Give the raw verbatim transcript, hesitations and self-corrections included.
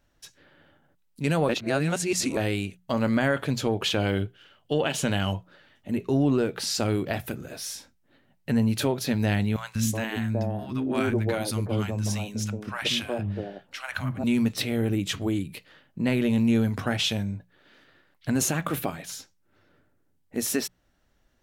You know what? You know, you see a on an American talk show or S N L, and it all looks so effortless. And then you talk to him there and you understand all the work that goes on behind the scenes, the pressure, trying to come up with new material each week, nailing a new impression, and the sacrifice. It's just